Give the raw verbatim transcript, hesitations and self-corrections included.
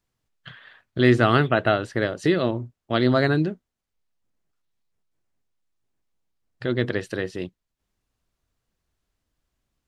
Le estamos empatados, creo, ¿sí? ¿O, o alguien va ganando? Creo que tres tres sí.